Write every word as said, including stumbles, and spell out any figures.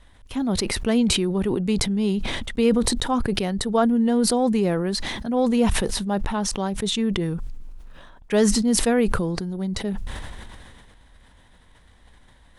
Cannot explain to you what it would be to me to be able to talk again to one who knows all the errors and all the efforts of my past life as you do. Dresden is very cold in the winter.